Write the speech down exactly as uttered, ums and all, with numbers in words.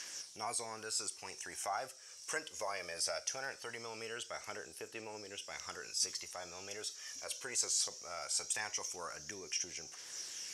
Nozzle on this is point three five. Print volume is uh, two hundred thirty millimeters by one hundred fifty millimeters by one hundred sixty-five millimeters. That's pretty su uh, substantial for a dual extrusion.